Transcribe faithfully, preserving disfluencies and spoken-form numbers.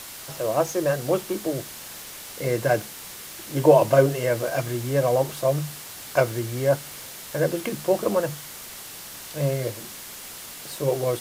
So I say, man, most people uh, did. You got a bounty every, every year, a lump sum every year, and it was good pocket money. Uh, so it was.